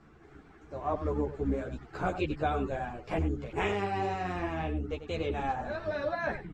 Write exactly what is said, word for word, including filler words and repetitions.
तो आप लोगों को मैं अभी खा के दिखाऊंगा। ठन ठन देखते रहना।